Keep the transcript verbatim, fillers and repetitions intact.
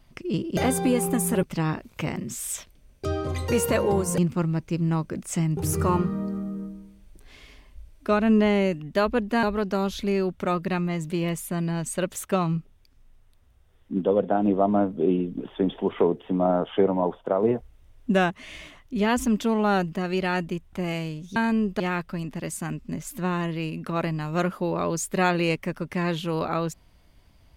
i S B S na Srptra Kens. Vi ste uz informativnog centrskom. Gorane, dobar dan, dobrodošli u program S B S-a na srpskom. Dobar dan i vama i svim slušalcima širom Australije. Da, ja sam čula da vi radite jako interesantne stvari gore na vrhu Australije, kako kažu Australije.